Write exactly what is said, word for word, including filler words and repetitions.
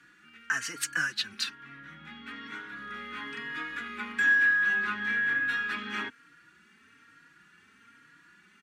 as it's urgent.